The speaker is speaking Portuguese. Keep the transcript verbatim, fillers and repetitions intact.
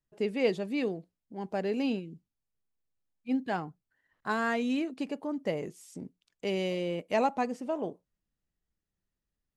T V, já viu? Um aparelhinho? Então, aí o que que acontece? É, ela paga esse valor.